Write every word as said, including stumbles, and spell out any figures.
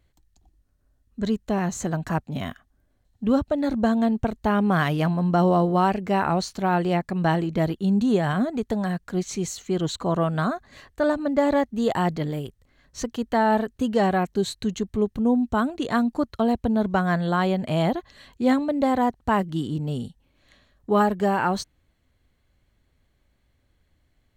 Berita selengkapnya. Dua penerbangan pertama yang membawa warga Australia kembali dari India di tengah krisis virus corona telah mendarat di Adelaide. Sekitar tiga ratus tujuh puluh penumpang diangkut oleh penerbangan Lion Air yang mendarat pagi ini. Warga Australia